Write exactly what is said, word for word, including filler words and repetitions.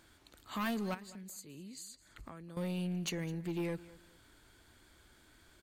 High latencies are annoying during video